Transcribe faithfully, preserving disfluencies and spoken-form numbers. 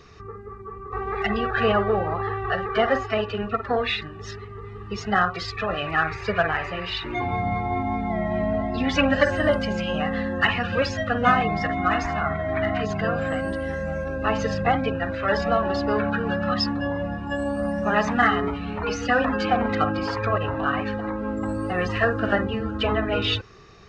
A nuclear war of devastating proportions is now destroying our civilization. Using the facilities here, I have risked the lives of my son and his girlfriend by suspending them for as long as will prove possible. Whereas man is so intent on destroying life, there is hope of a new generation.